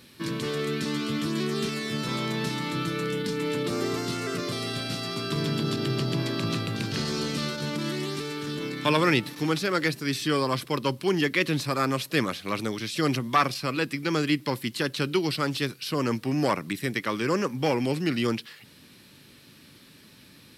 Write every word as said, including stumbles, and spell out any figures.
Hola, bona nit. Comencem aquesta edició de l'Esport al Punt i aquests en seran els temes. Les negociacions Barça-Atlètic de Madrid pel fitxatge d'Hugo Sánchez són en punt mort. Vicente Calderón vol molts milions